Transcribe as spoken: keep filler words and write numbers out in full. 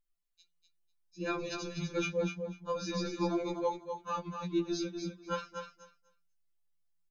Sie haben nicht zu viel versprochen, aber Sie sind vorgekommen, haben Ergebnisse gebracht.